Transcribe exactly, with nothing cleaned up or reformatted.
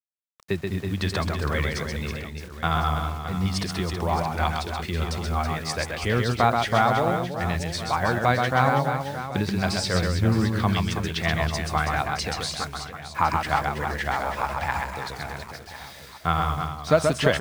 It, it, we just don't get the ratings that we need. Um, it needs to feel broad enough to appeal to an audience that cares about travel and is inspired by travel, but isn't necessarily literally coming to the channel to find out tips on how to travel, where to travel, how to pack, those kind of things. Um, so that's the trick.